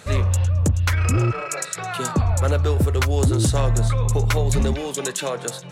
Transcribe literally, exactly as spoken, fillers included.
Yeah, man, I built for the wars and sagas. Put holes in the walls when they charge us.